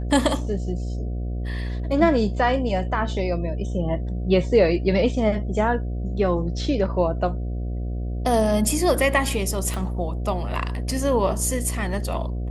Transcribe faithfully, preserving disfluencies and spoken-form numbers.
是是是。哎，那你在你的大学有没有一些，也是有有没有一些比较有趣的活动？呃，其实我在大学的时候常活动啦，就是我是参那种